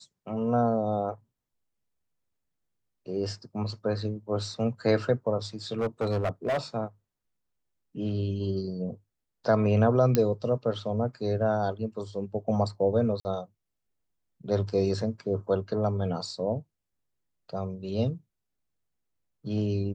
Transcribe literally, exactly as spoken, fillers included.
una, este, ¿cómo se puede decir? Pues un jefe, por así decirlo, pues de la plaza. Y también hablan de otra persona que era alguien pues un poco más joven, o sea, del que dicen que fue el que la amenazó también. Y